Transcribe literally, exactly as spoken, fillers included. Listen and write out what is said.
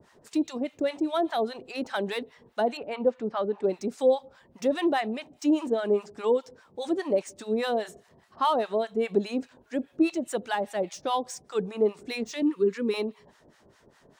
to hit twenty-one thousand eight hundred by the end of two thousand twenty-four, driven by mid-teens earnings growth over the next two years. However, they believe repeated supply-side shocks could mean inflation will remain